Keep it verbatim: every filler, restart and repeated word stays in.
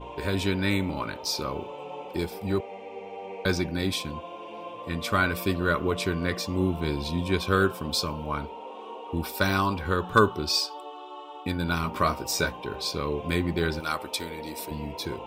It has your name on it. So if your resignation and trying to figure out what your next move is, you just heard from someone who found her purpose in the nonprofit sector. So maybe there's an opportunity for you too.